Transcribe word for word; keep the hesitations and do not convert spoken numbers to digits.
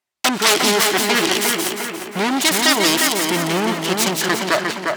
And great news for cities. Moonchester leads the Moon Kitchen Cookbook.